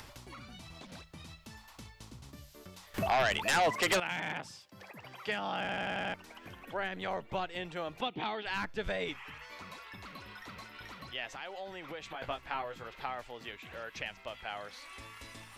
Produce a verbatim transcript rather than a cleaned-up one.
Alrighty, now let's kick his ass! Kill him! Ram your butt into him. Butt powers activate! Yes, I only wish my butt powers were as powerful as Yoshi, or Champ's butt powers.